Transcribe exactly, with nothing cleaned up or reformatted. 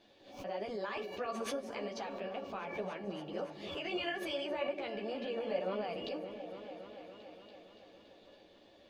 അതായത് life processes എന്ന ചാപ്റ്ററിന്റെ part one video. ഇത് ഇങ്ങനൊരു സീരീസ് ആയിട്ട് കണ്ടിന്യൂ ചെയ്ത് വരുന്നതായിരിക്കും.